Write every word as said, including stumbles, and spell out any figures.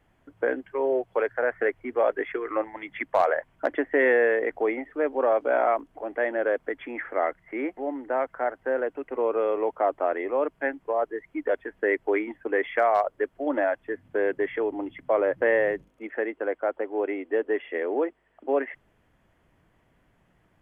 pentru colectarea selectivă a deșeurilor municipale. Aceste ecoinsule vor avea containere pe cinci fracții. Vom da cartele tuturor locatarilor pentru a deschide aceste ecoinsule și a depune aceste deșeuri municipale pe diferitele categorii de deșeuri. Vor